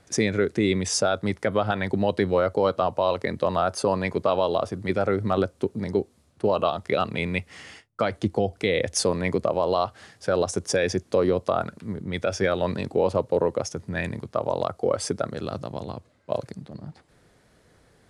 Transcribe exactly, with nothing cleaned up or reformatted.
siinä tiimissä, että mitkä vähän niin kuin motivoi ja koetaan palkintona, että se on niin kuin tavallaan sit, mitä ryhmälle tu, niin kuin tuodaankin, niin, niin kaikki kokee, että se on niin kuin tavallaan sellaista, että se ei sitten ole jotain, mitä siellä on niin kuin osa porukasta, että ne ei niin kuin tavallaan koe sitä millään tavalla palkintona.